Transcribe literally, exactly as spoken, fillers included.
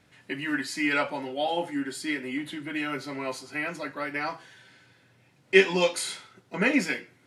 If you were to see it up on the wall, if you were to see it in a YouTube video in someone else's hands, like right now, it looks amazing.